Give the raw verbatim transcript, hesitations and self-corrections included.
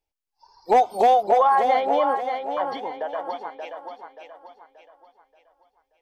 Gua gua gua hanya ingin anjing dan anjing.